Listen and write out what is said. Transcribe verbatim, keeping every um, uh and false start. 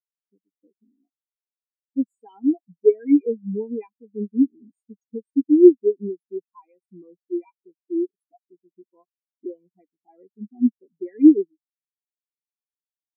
For some, dairy is more reactive than gluten. Statistically, gluten is the highest, most reactive food, especially for people dealing with hypothyroid symptoms, but dairy is